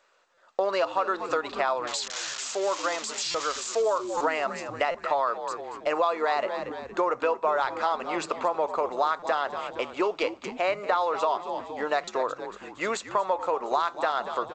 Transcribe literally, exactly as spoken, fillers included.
Only one hundred thirty calories, four grams of sugar, four grams net carbs. And while you're at it, go to built bar dot com and use the promo code LOCKEDON, and you'll get ten dollars off your next order. Use promo code LOCKEDON for